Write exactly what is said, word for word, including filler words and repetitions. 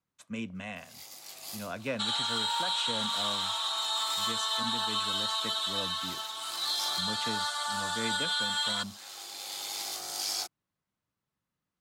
made man. You know, again, which is a reflection of this individualistic worldview, which is, you know, very different from